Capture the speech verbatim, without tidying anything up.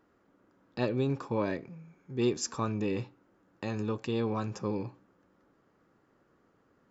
Edwin Koek Babes Conde and Loke Wan Tho